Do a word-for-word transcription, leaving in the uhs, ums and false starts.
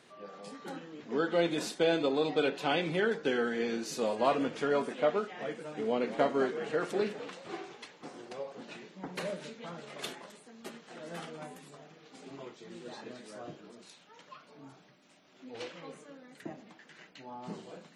We're going to spend a little bit of time here. There is a lot of material to cover. We want to cover it carefully.